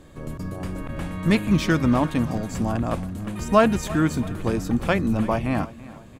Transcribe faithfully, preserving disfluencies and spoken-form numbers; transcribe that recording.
Making sure the mounting holes line up, slide the screws into place and tighten them by hand.